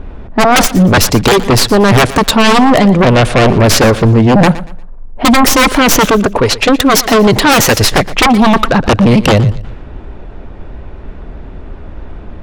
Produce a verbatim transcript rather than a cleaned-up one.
I must investigate this when I have the time and when I find myself in the humour. Having so far settled the question to his own entire satisfaction, he looked up at me again.